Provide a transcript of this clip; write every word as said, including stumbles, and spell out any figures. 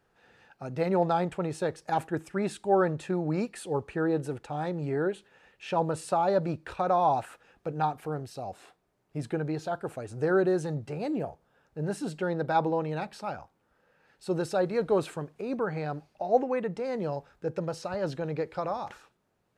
Uh, Daniel nine twenty-six, after three score and two weeks, or periods of time, years, shall Messiah be cut off, but not for himself. He's going to be a sacrifice. There it is in Daniel. And this is during the Babylonian exile. So this idea goes from Abraham all the way to Daniel that the Messiah is going to get cut off.